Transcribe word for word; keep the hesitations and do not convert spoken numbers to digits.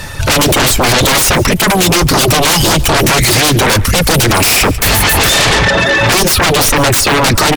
Les sont plutôt lumineux pour donner et pour degrés de la pluie dimanche. Prends soin de son action à